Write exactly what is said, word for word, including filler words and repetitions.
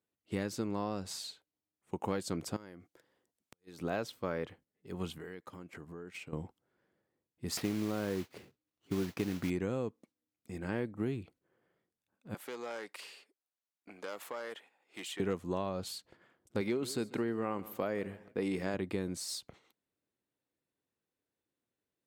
He hasn't lost for quite some time. His last fight, it was very controversial. It seemed like he was getting beat up, and I agree. I feel like in that fight, he should have lost. Like, it was a three-round fight that he had against